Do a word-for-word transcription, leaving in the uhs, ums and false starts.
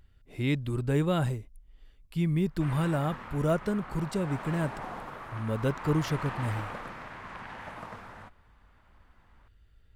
हे दुर्दैव आहे की मी तुम्हाला पुरातन खुर्च्या विकण्यात मदत करू शकत नाही.